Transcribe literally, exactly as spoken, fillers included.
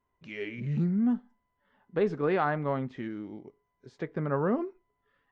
game. Basically, I'm going to stick them in a room,